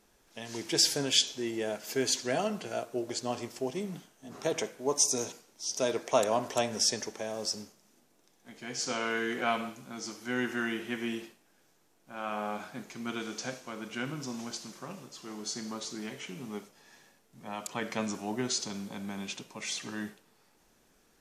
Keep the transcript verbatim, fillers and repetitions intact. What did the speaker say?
And we've just finished the uh, first round, uh, August nineteen fourteen. And Patrick, what's the state of play? I'm playing the Central Powers. And okay, so um, it was a very, very heavy uh, and committed attack by the Germans on the Western Front. That's where we've seen most of the action, and they've uh, played Guns of August and, and managed to push through